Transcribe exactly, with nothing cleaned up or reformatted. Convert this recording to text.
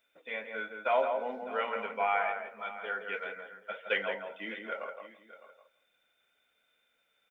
stances, cells won't grow and divide unless they're given a signal to do so.